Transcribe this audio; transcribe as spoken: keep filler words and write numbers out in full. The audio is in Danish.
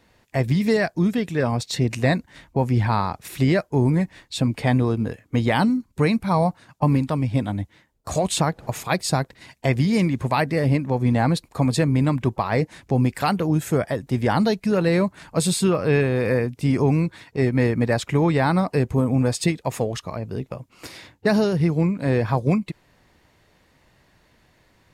Er vi ved at udvikle os til et land, hvor vi har flere unge, som kan noget med, med hjernen, brainpower og mindre med hænderne? Kort sagt og frækt sagt, er vi egentlig på vej derhen, hvor vi nærmest kommer til at minde om Dubai, hvor migranter udfører alt det, vi andre ikke gider lave, og så sidder øh, de unge øh, med, med deres kloge hjerner øh, på en universitet og forsker, og jeg ved ikke hvad. Jeg hedder Harun, øh, Harun